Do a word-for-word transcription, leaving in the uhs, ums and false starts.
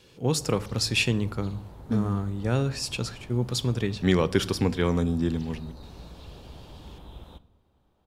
Остров просвященника. Mm-hmm. Я сейчас хочу его посмотреть. Мила, а ты что смотрела на неделе, может быть?